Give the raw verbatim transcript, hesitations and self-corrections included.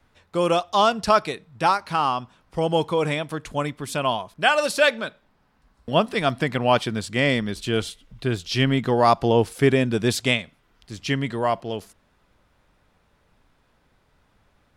Go to untuck it dot com, promo code HAM for twenty percent off. Now to the segment. One thing I'm thinking watching this game is just, does Jimmy Garoppolo fit into this game? Does Jimmy Garoppolo